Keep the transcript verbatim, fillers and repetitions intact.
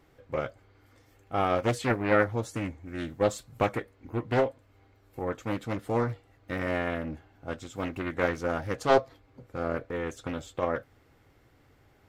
But uh, this year we are hosting the Rust Bucket Group Build for twenty twenty-four, and I just want to give you guys a heads up that it's going to start